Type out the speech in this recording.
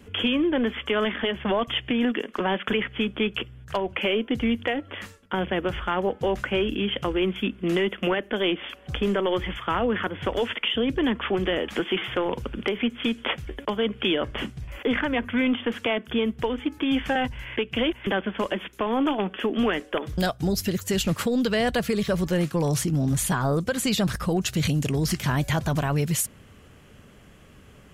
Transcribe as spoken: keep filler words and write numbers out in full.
Kind, und es ist natürlich ein Wortspiel, was gleichzeitig okay bedeutet. Also eben Frau, die okay ist, auch wenn sie nicht Mutter ist. Kinderlose Frau, ich habe das so oft geschrieben und gefunden, das ist so defizitorientiert. Ich habe mir gewünscht, es gäbe einen positiven Begriff, also so ein Pendant zur Mutter. Ja, muss vielleicht zuerst noch gefunden werden, vielleicht auch von der Nicola Simon selber. Sie ist nämlich Coach bei Kinderlosigkeit, hat aber auch eben